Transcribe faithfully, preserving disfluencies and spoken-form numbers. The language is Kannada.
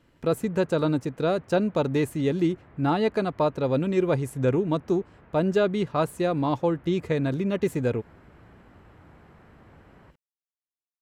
ಪ್ರಸಿದ್ಧ ಚಲನಚಿತ್ರ ಚನ್ ಪರ್ದೇಸಿಯಲ್ಲಿ ನಾಯಕನ ಪಾತ್ರವನ್ನು ನಿರ್ವಹಿಸಿದರು ಮತ್ತು ಪಂಜಾಬಿ ಹಾಸ್ಯ ಮಾಹೌಲ್ ಠೀಕ್ ಹೈ ನಲ್ಲಿ ನಟಿಸಿದರು.